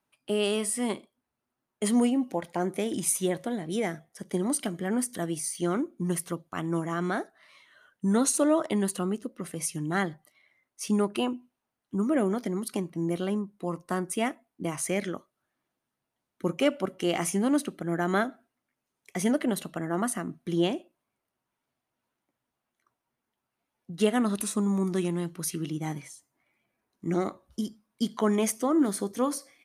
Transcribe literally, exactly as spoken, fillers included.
Es, eh, es muy importante y cierto en la vida. O sea, tenemos que ampliar nuestra visión, nuestro panorama, no solo en nuestro ámbito profesional, sino que, número uno, tenemos que entender la importancia de hacerlo. ¿Por qué? Porque haciendo nuestro panorama, haciendo que nuestro panorama se amplíe, llega a nosotros un mundo lleno de posibilidades, ¿no? Y, y con esto nosotros